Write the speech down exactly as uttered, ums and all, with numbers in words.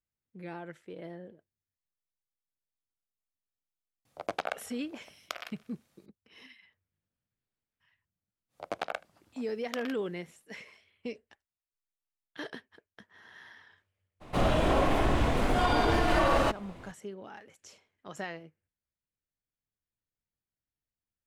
Garfield. ¿Sí? Y odias los lunes. Estamos casi iguales, che. O sea,